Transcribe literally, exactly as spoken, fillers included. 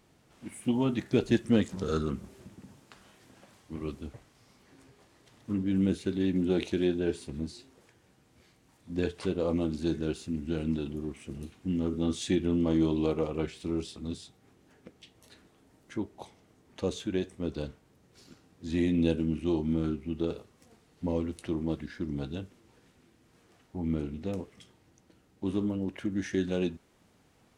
Üsluba dikkat etmek lazım burada. Bunu bir meseleyi müzakere edersiniz, dertleri analiz edersiniz, üzerinde durursunuz. Bunlardan sıyrılma yolları araştırırsınız. Çok tasvir etmeden, zihinlerimizi o mevzuda mağlup duruma düşürmeden, o mevzuda o zaman o türlü şeyleri